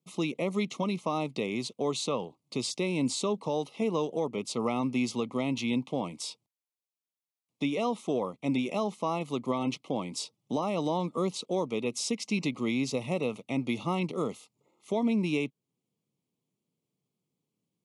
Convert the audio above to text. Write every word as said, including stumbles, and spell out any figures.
roughly every twenty-five days or so, to stay in so-called halo orbits around these Lagrangian points. The L four and the L five Lagrange points lie along Earth's orbit at sixty degrees ahead of and behind Earth, forming the